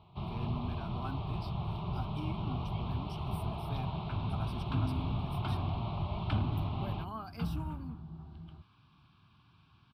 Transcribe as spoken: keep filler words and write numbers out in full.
que he enumerado antes, y los podemos ofrecer a las escuelas que lo necesiten. Bueno, es un